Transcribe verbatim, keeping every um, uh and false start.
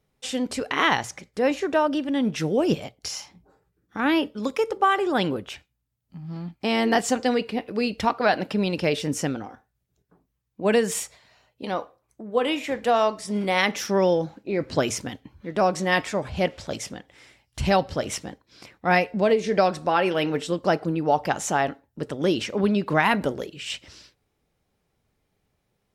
To ask, does your dog even enjoy it? Right? Look at the body language. Mm-hmm. And that's something we can, we talk about in the communication seminar. What is, you know, what is your dog's natural ear placement? Your dog's natural head placement, tail placement, right? What does your dog's body language look like when you walk outside with the leash or when you grab the leash?